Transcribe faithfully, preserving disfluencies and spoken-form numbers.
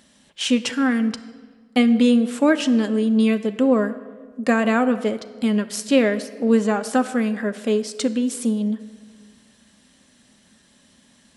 She turned, and being fortunately near the door, got out of it and upstairs without suffering her face to be seen.